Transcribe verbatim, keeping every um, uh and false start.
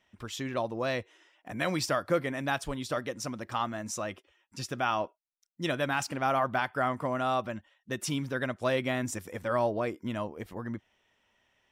pursued it all the way. And then we start cooking. And that's when you start getting some of the comments, like just about, you know, them asking about our background growing up and the teams they're going to play against. If, if they're all white, you know, if we're going to be